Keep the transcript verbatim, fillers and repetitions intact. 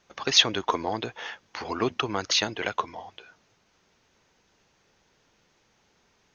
pression de commande pour l'auto-maintien de la commande.